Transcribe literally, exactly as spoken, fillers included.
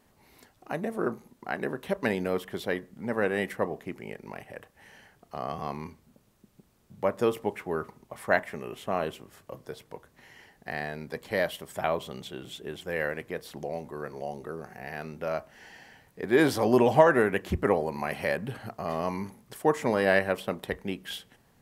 I never, I never kept many notes because I never had any trouble keeping it in my head. Um, but those books were a fraction of the size of, of this book. And the cast of thousands is, is there, and it gets longer and longer. And uh, it is a little harder to keep it all in my head. Um, fortunately, I have some techniques